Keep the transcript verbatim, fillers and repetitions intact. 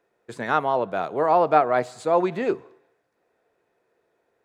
Just saying, I'm all about it. We're all about righteousness. It's all we do.